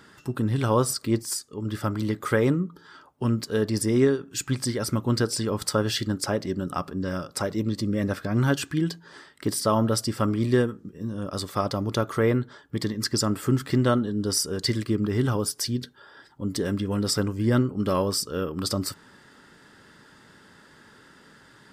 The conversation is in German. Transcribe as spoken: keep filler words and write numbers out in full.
Spuk in Hill House geht's um die Familie Crane und äh, die Serie spielt sich erstmal grundsätzlich auf zwei verschiedenen Zeitebenen ab. In der Zeitebene, die mehr in der Vergangenheit spielt, geht es darum, dass die Familie, äh, also Vater, Mutter Crane, mit den insgesamt fünf Kindern in das äh, titelgebende Hill House zieht und ähm, die wollen das renovieren, um daraus, äh, um das dann zu